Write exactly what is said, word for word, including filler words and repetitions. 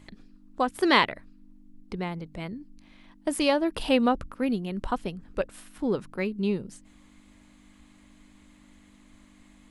What's the matter?" demanded Ben, as the other came up grinning and puffing, but full of great news.